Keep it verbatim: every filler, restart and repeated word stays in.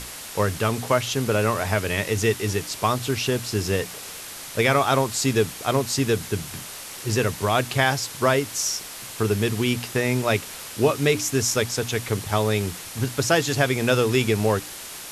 or a dumb question, but I don't have an answer. Is it is it sponsorships? Is it like I don't I don't see the I don't see the the is it a broadcast rights for the midweek thing? Like what makes this like such a compelling besides just having another league and more